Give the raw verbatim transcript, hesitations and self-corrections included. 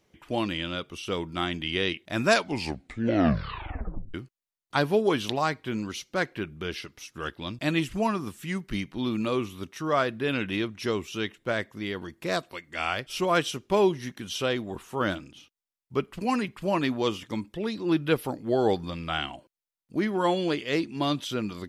twenty in episode ninety-eight, and that was a pleasure. I've always liked and respected Bishop Strickland, and he's one of the few people who knows the true identity of Joe Sixpack, the Every Catholic Guy, so I suppose you could say we're friends. But twenty twenty was a completely different world than now. We were only eight months into the